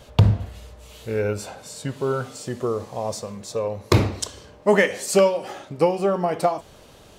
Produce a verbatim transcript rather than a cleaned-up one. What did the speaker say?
is super, super awesome. So, okay, so those are my top